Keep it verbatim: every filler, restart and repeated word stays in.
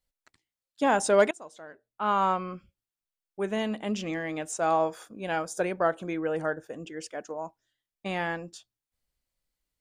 Yeah, so I guess I'll start. Um, within engineering itself, you know, study abroad can be really hard to fit into your schedule. And